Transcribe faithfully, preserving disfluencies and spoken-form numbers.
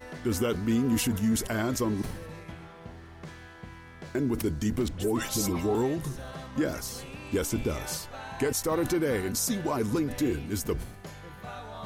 Does that mean you should use ads on and with the deepest voice in the world? Yes. Yes, it does. Get started today and see why LinkedIn is the